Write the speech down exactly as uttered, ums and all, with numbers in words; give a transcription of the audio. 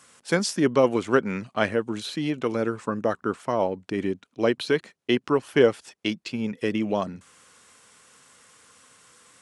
Since the above was written, I have received a letter from Doctor Falb dated Leipzig, April fifth, eighteen eighty-one.